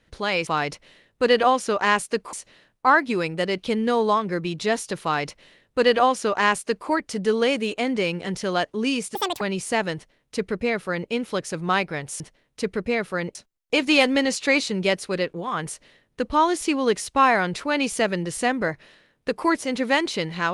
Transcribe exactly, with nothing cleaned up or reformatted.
justified, but it also asked the court, arguing that it can no longer be justified, but it also asked the court to delay the ending until at least the twenty-seventh to prepare for an influx of migrants, to prepare for an... If the administration gets what it wants, the policy will expire on the twenty-seventh of December. The court's intervention, however,